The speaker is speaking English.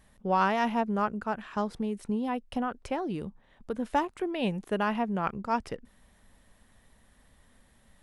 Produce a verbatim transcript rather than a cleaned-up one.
Why I have not got housemaid's knee I cannot tell you, but the fact remains that I have not got it.